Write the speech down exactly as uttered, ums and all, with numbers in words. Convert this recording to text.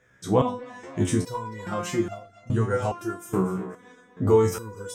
as well. And she was telling me how she yoga helped her for going through her